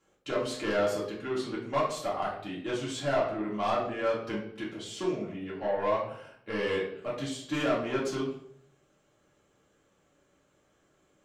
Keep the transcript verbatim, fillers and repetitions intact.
jumpscare, så det blev sådan lidt monsteragtigt. Jeg synes her blev det meget mere den, det personlige horror, øh, og det, det er mere til.